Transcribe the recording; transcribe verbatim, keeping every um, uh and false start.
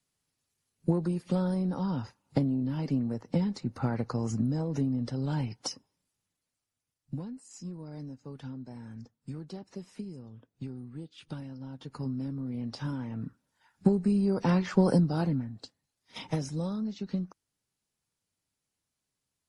will be flying off and uniting with antiparticles melding into light. Once you are in the photon band, your depth of field, your rich biological memory and time, will be your actual embodiment. As long as you can